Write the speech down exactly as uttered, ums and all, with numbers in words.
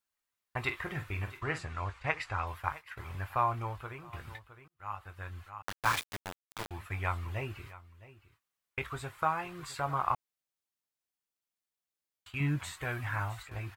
And it could have been a prison or textile factory in the far north of England, rather than a fashionable school for young ladies. It was a fine summer afternoon. A huge stone house lay